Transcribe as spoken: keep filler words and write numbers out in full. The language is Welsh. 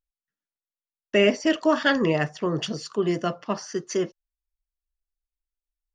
Beth yw'r gwahaniaeth rhwng trosglwyddo positif